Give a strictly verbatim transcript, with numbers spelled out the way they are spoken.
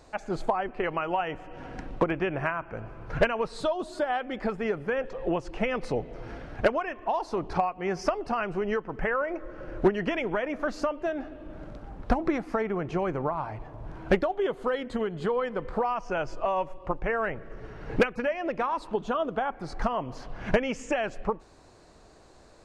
fastest five K of my life, but it didn't happen. And I was so sad because the event was canceled. And what it also taught me is sometimes when you're preparing, when you're getting ready for something, don't be afraid to enjoy the ride. Like, don't be afraid to enjoy the process of preparing. Now, today in the gospel, John the Baptist comes and he says,